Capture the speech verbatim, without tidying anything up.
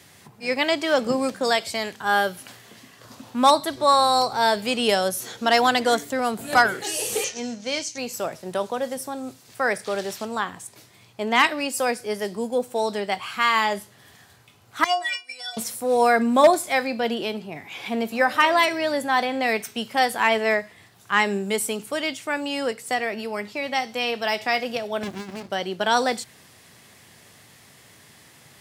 You're gonna do a guru collection of multiple uh, videos, but I wanna go through them first. In this resource, and don't go to this one first, go to this one last. In that resource is a Google folder that has highlight reels for most everybody in here. And if your highlight reel is not in there, it's because either I'm missing footage from you, et cetera. You weren't here that day, but I tried to get one of everybody, but I'll let you